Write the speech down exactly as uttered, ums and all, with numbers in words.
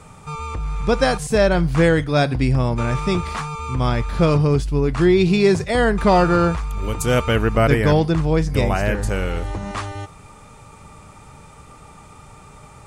But that said, I'm very glad to be home, and I think my co-host will agree. He is Aaron Carter. What's up, everybody? The Golden I'm Voice Gangster. Glad to